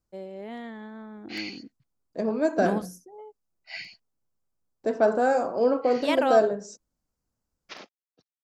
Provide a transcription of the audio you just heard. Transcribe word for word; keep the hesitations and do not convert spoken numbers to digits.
Eh, Es un metal. No sé. Te faltan unos cuantos Hierro. metales.